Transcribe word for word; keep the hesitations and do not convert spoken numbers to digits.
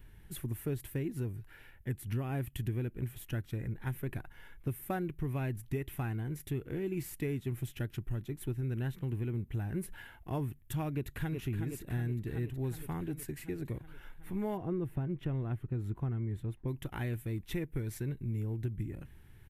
For the first phase of its drive to develop infrastructure in Africa. The fund provides debt finance to early stage infrastructure projects within the national development plans of target countries, and it was founded six years ago. For more on the fund, Channel Africa's Zukhona Miso spoke to I F A chairperson Neil de Beer.